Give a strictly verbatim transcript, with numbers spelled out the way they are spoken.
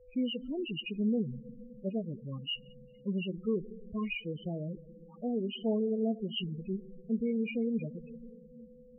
She was apprenticed to the moon, whatever it was. It was a good, bashful fellow, always falling in love with somebody and being ashamed of it.